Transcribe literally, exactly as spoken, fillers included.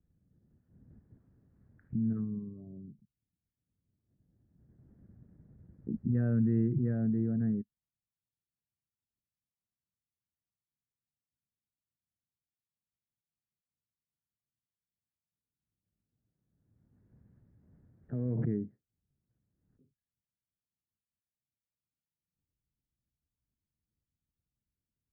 No. ¿Y a dónde, y a dónde iban a ir? Ok.